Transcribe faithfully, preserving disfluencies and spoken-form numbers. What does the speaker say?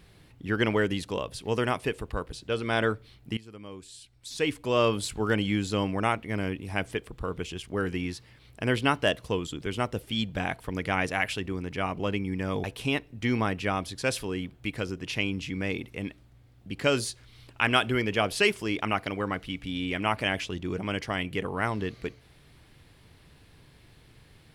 you're going to wear these gloves. Well, they're not fit for purpose. It doesn't matter. These are the most safe gloves. We're going to use them. We're not going to have fit for purpose. Just wear these. And there's not that closed loop. There's not the feedback from the guys actually doing the job, letting you know, I can't do my job successfully because of the change you made. And because I'm not doing the job safely, I'm not going to wear my P P E. I'm not going to actually do it. I'm going to try and get around it. But